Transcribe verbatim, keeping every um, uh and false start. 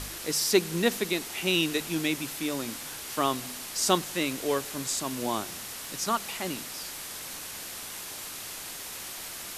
a significant pain that you may be feeling from something or from someone. It's not pennies.